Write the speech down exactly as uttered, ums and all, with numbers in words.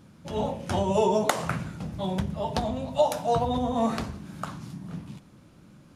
어, 어, 어, 어, 어, 어, 어.